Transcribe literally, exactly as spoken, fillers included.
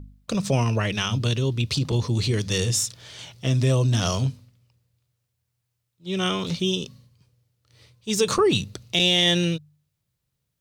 going to form right now, but it'll be people who hear this and they'll know, you know, he, he's a creep. And